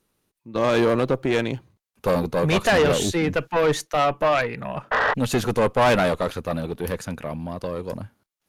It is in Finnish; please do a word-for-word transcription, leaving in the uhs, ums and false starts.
No joo, noita pieniä. Toi, toi Mitä jos uhka. siitä poistaa painoa? No siis kun tuo painaa jo kaksisataaneljäkymmentäyhdeksän grammaa toi kone.